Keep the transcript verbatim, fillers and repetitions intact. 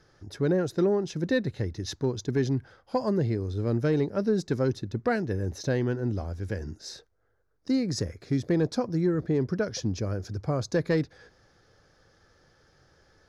to announce the launch of a dedicated sports division hot on the heels of unveiling others devoted to branded entertainment and live events. The Exec, who's been atop the European production giant for the past decade,